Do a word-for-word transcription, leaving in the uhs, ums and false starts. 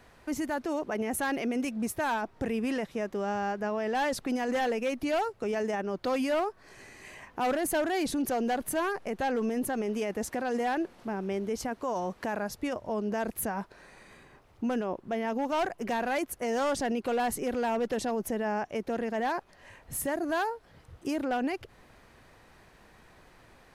Bizitatu, baina esan hemendik bizta privilegiatua dagoela, eskuinaldea Legeitio, goialdean Otoio, aurrez aurre Izuntza hondartza eta Lumentza mendia, eta ezkerraldean ba, Mendexako Karraspio hondartza. Bueno, baina gu gaur Garraitz edo San Nikolas irla hobeto ezagutzera etorri gara. Zer da irla honek?